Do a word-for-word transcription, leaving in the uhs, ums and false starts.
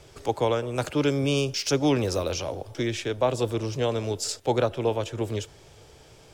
pokoleń, na którym mi szczególnie zależało. Czuję się bardzo wyróżniony móc pogratulować również